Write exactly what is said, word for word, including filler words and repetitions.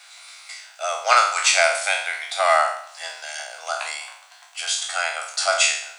uh, one of which had a Fender guitar, and uh, let me just kind of touch it and